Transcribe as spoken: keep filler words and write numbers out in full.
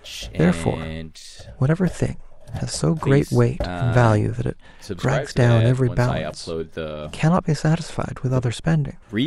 Therefore, whatever thing has so great weight and value that it drags down every balance cannot be satisfied with other spending.